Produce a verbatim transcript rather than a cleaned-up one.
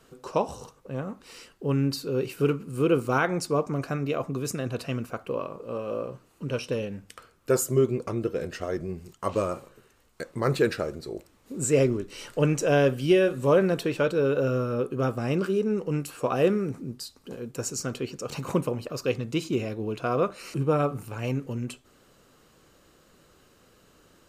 Koch, ja, und äh, ich würde, würde wagen zu behaupten, man kann dir auch einen gewissen Entertainment-Faktor äh, unterstellen. Das mögen andere entscheiden, aber manche entscheiden so. Sehr gut. Und äh, wir wollen natürlich heute äh, über Wein reden und vor allem, und, äh, das ist natürlich jetzt auch der Grund, warum ich ausgerechnet dich hierher geholt habe, über Wein und